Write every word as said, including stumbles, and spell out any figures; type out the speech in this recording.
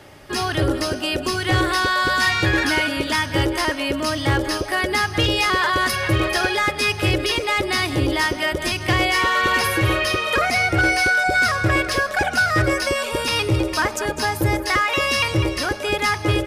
मोर होगे बुरा हाल नहीं लागत हवे मोला भूख न प्यास तोला देखे बिना नहीं लागत है कयास तोरे माला पे ठोकर मार देन पाछू पछताए रोते रात